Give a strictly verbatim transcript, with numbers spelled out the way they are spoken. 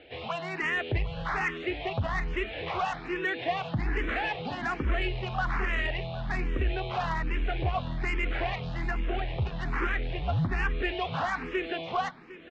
When it happens, faction take action, rocking their captains, it's happening. I'm blazing my status, facing the madness. I'm out, staying traction, avoid the distractions. I'm snapping, no captions, attraction.